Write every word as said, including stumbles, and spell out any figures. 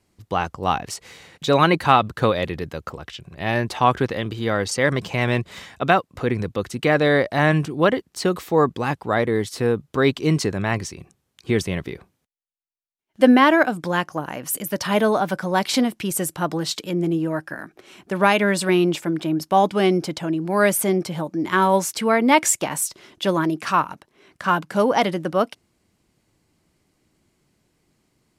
Black Lives. Jelani Cobb co-edited the collection and talked with N P R's Sarah McCammon about putting the book together and what it took for Black writers to break into the magazine. Here's the interview. The Matter of Black Lives is the title of a collection of pieces published in The New Yorker. The writers range from James Baldwin to Toni Morrison to Hilton Als to our next guest, Jelani Cobb. Cobb co-edited the book.